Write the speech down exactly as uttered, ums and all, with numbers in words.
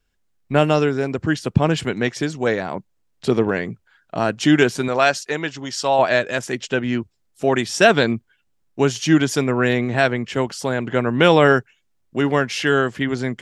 none other than the Priest of Punishment makes his way out to the ring. Uh, Judas, in the last image we saw at S H W forty-seven, was Judas in the ring having choke slammed Gunnar Miller. We weren't sure if he was in